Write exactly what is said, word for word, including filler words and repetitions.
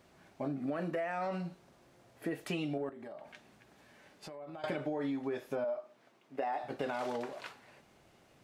One, one down, fifteen more to go. So I'm not going to bore you with uh, that, but then I will